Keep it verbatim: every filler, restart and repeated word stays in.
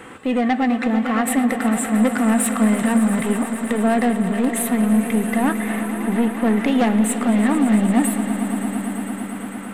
இப்போ இது என்ன பண்ணிக்கலாம், காசு இன்ட்டு காசு வந்து காஸ் ஸ்கொயராக மாறிடும். Divided by sine theta is equal to M square minus